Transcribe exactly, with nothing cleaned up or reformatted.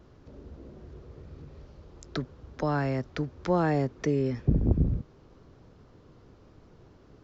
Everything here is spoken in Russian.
тупая тупая ты